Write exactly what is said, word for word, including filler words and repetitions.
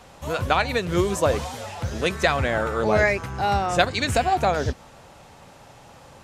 Not even moves like Link down air or, or like, like um, seven, even seven out down air.